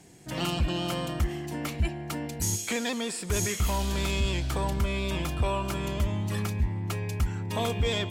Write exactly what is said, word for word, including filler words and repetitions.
Mm-hmm. Can you miss baby? Call me, call me, call me. Oh baby.